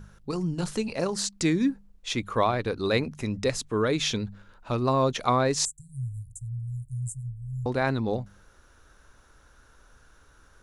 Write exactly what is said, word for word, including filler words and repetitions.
"Will nothing else do?" she cried at length in desperation, her large eyes staring at the old animal.